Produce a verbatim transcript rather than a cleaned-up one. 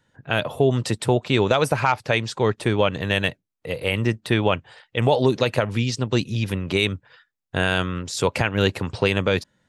at home to Tokyo. That was the half-time score, two one, and then it, it ended two one in what looked like a reasonably even game. Um, so I can't really complain about it.